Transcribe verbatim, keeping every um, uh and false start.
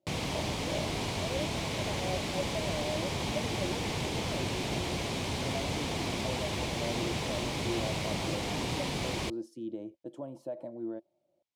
It was a C day. The twenty-second we were